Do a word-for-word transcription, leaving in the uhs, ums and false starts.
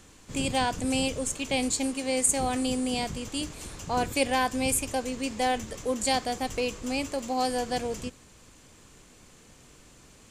थी, रात में उसकी टेंशन की वजह से और नींद नहीं आती थी, और फिर रात में इसे कभी भी दर्द उठ जाता था पेट में तो बहुत ज़्यादा रोती।